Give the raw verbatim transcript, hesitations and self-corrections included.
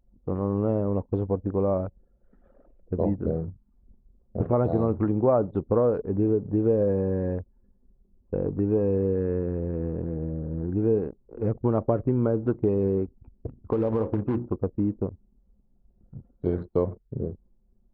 non è una cosa particolare, Ok, capito? Puoi fare anche un ok. altro linguaggio, però è- deve, deve, eh, deve, deve, è come una parte in mezzo che collabora con tutto, capito? Giusto, giusto.